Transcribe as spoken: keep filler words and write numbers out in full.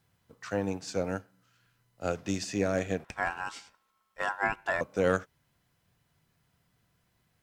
training center. Uh, D C I had out there.